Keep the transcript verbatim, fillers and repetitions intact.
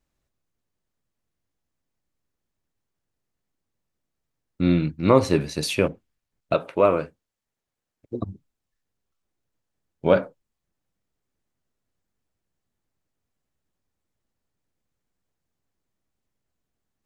Hmm. Non, c'est c'est sûr. Ah, ouais, ouais. Ouais.